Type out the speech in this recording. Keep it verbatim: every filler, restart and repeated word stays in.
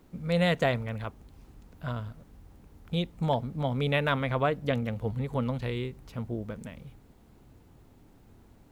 ไม่แน่ใจเหมือนกันครับอ่านี่หมอหมอมีแนะนำไหมครับว่าอย่างอย่างผมนี่ควรต้องใช้แชมพูแบบไหน